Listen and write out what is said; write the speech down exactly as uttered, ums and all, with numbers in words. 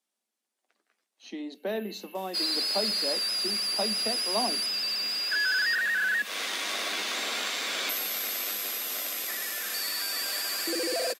She's barely surviving the paycheck. She's paycheck life.